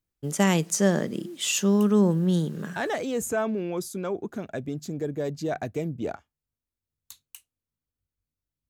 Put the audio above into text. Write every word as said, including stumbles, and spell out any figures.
在这里输入密码。 Ana iya samun wasu nau'ukan abincin gargajiya a Gambia.